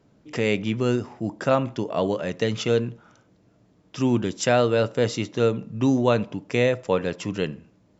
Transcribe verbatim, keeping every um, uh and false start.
caregiver who come to our attention through the child welfare system do want to care for their children